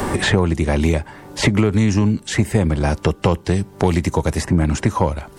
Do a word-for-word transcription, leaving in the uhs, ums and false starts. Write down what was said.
σε όλη τη Γαλλία συγκλονίζουν στη θέμελα το τότε πολιτικό κατεστημένο στη χώρα.